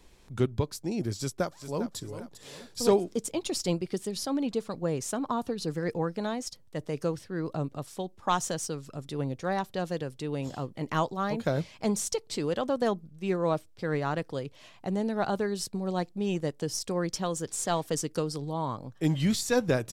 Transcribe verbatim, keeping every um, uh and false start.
good books need. It's just that flow just that to flow. it. So, so it's, it's interesting because there's so many different ways. Some authors are very organized, that they go through a, a full process of, of doing a draft of it, of doing a, an outline, okay. and stick to it, although they'll veer off periodically. And then there are others more like me that the story tells itself as it goes along. And you said that